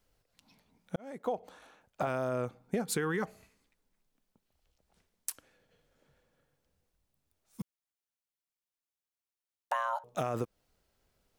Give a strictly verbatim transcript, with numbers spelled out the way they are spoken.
All right, cool. Uh, yeah, so here we go. Uh, the